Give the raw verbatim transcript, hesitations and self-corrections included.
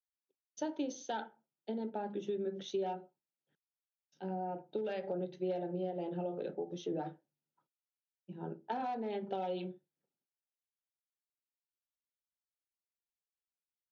chatissa enempää kysymyksiä. Ää, tuleeko nyt vielä mieleen, haluaako joku kysyä ihan ääneen tai